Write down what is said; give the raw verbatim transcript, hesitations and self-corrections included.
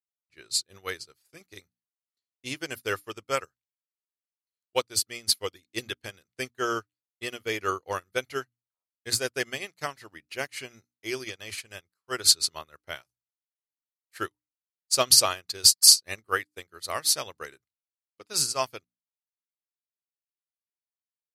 in ways of thinking, even if they're for the better. What this means for the independent thinker, innovator, or inventor is that they may encounter rejection, alienation, and criticism on their path. True, some scientists and great thinkers are celebrated, but this is often